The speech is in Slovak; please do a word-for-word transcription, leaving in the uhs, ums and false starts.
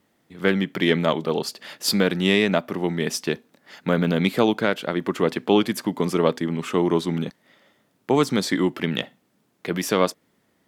Veľmi príjemná udalosť. Smer nie je na prvom mieste. Moje meno je Michal Lukáč a vy počúvate politickú konzervatívnu show Rozumne. Povedzme si úprimne, keby sa vás